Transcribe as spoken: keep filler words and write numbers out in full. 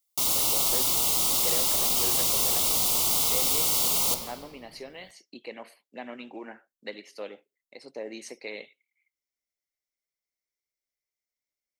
Entonces, creo que rompió el récord de la serie con más nominaciones y que no ganó ninguna de la historia. Eso te dice que